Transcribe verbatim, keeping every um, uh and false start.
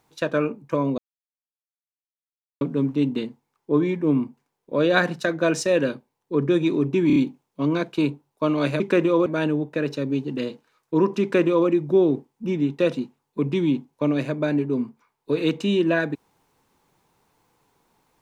catal tonga ɗum didde o wi ɗum o yahri caggal seeɗa o dogi o diwi o ŋakki kono o heɓi kadi o waɗi wukkere cabiji ɗe o rutti kadi o waɗi goo ɗiɗi tati o diwi kono o heɓani ɗum o eti laabi